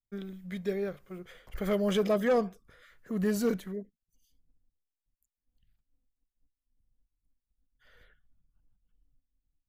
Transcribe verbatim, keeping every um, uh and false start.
le but derrière. Je je préfère manger de la viande ou des œufs, tu vois.